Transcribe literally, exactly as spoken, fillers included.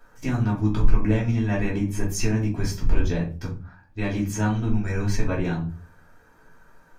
Molti hanno avuto problemi nella realizzazione di questo progetto, realizzando numerose varianti.